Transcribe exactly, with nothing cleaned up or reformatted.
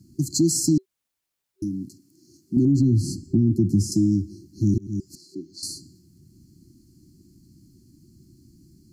I've just seen and Moses wanted to see his face.